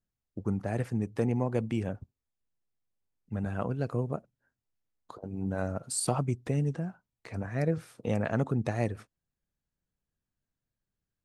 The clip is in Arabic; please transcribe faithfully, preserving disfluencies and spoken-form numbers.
وكنت عارف ان التاني معجب بيها. ما انا هقول لك اهو بقى. كان صاحبي التاني ده كان عارف، يعني انا كنت عارف.